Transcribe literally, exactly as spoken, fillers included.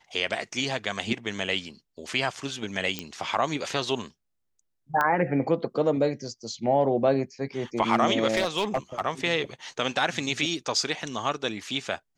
هي بقت ليها جماهير بالملايين وفيها فلوس بالملايين، فحرام يبقى فيها ظلم. انا عارف ان كرة القدم بقت استثمار وبقت فكرة ان فحرام يبقى فيها ظلم، حرام فيها يبقى. طب انت عارف ان في تصريح النهارده للفيفا